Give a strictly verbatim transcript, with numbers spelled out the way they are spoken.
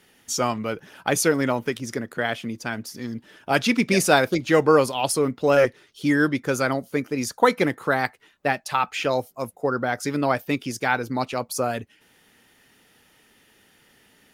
some, but I certainly don't think he's going to crash anytime soon. Uh, G P P yeah. side, I think Joe Burrow is also in play here because I don't think that he's quite going to crack that top shelf of quarterbacks, even though I think he's got as much upside